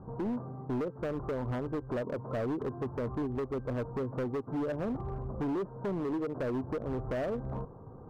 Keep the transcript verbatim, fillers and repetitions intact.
Left hand Chauhan के खिलाफ अबकारी एक सौ चौंतीस के तहत फैसला किया है। पुलिस से मिली जानकारी के अनुसार